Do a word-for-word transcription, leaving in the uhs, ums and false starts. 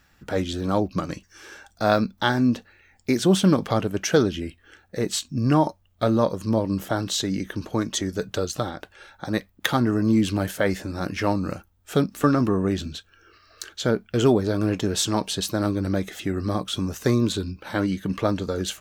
pages in old money. Um, and it's also not part of a trilogy. It's not a lot of modern fantasy you can point to that does that. And it kind of renews my faith in that genre for, for a number of reasons. So, as always, I'm going to do a synopsis, then I'm going to make a few remarks on the themes and how you can plunder those